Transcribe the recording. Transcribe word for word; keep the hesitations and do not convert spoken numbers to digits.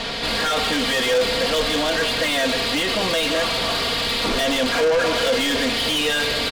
how-to videos to help you understand vehicle maintenance and the importance of using Kia